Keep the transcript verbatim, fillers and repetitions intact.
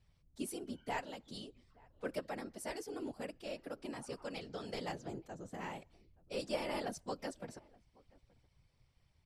quise invitarla aquí, porque para empezar es una mujer que creo que nació con el don de las ventas. O sea, ella era de las pocas personas